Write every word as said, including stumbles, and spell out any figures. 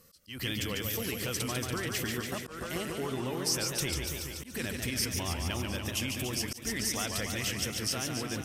You can enjoy a fully customized bridge for your upper and or lower set of tables. You can have peace of mind knowing that the GeForce Experience Lab technicians have designed more than